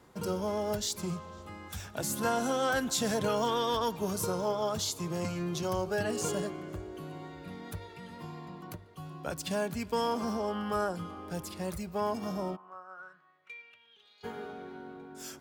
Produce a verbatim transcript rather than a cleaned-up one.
داشتی اصلا چرا گذاشتی به اینجا برسه؟ بد کردی با من، بد کردی با من.